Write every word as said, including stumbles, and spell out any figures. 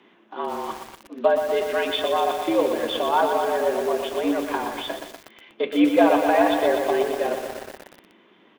uh, but it drinks a lot of fuel there, so I run it at a much leaner power setting. If you've got a fast airplane, you got a